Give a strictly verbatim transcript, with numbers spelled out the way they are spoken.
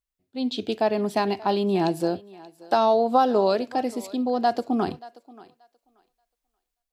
principii care nu se aliniază sau valori care se schimbă odată cu noi.